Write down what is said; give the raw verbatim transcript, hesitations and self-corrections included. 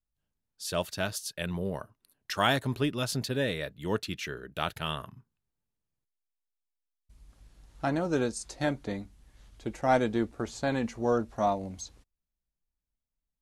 self-tests, and more. Try a complete lesson today at your teacher dot com. I know that it's tempting to try to do percentage word problems.